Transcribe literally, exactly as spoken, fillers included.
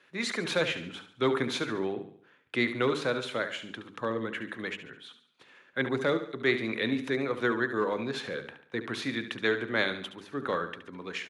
These concessions, though considerable, gave no satisfaction to the parliamentary commissioners, and without abating anything of their rigour on this head, they proceeded to their demands with regard to the militia.